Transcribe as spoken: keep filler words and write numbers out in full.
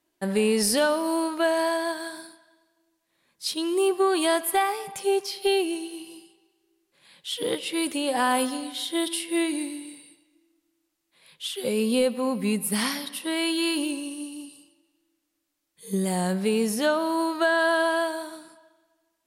Love is over， 请你不要再提起，失去的爱已失去，谁也不必再追忆。 Love is over。